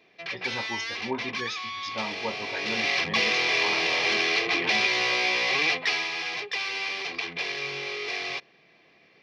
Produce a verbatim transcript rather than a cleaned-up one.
Estos ajustes múltiples necesitaban cuatro cañones diferentes que van a